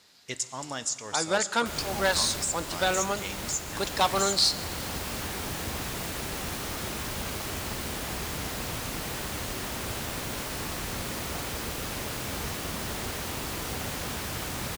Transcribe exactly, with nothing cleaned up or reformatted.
Its online store I welcome progress on development, good governance,